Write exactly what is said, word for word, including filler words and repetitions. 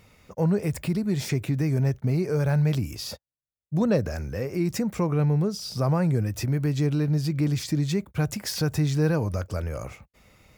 Onu etkili bir şekilde yönetmeyi öğrenmeliyiz. Bu nedenle eğitim programımız zaman yönetimi becerilerinizi geliştirecek pratik stratejilere odaklanıyor.